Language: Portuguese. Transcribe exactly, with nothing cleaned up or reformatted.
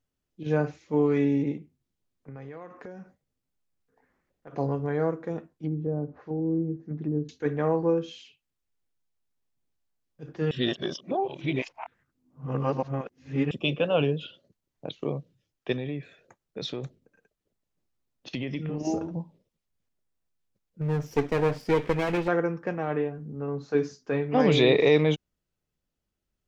Já fui a Maiorca, a Palma de Maiorca, e já fui a Ilhas Espanholas, até Ilhas, não, Ilhas. Não, não, não, Ilhas. Fiquei em Canárias, acho eu. Tenerife, acho eu. Fiquei tipo. Não sei. Não sei que deve ser Canárias à Grande Canária. Não sei se tem. Não, mais... mas é, é mesmo.